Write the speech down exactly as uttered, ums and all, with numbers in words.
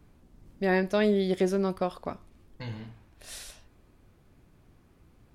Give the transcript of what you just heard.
Mais en même temps, il, il résonne encore, quoi. Mmh.